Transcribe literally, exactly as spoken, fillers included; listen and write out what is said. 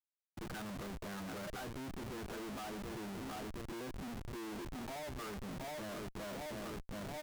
kind of break down, but I do suggest everybody to, everybody to listen to all versions, all versions, all versions.